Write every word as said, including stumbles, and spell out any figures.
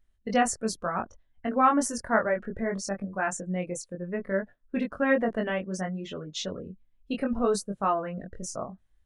The desk was brought, and while Missus Cartwright prepared a second glass of negus for the vicar, who declared that the night was unusually chilly, he composed the following epistle.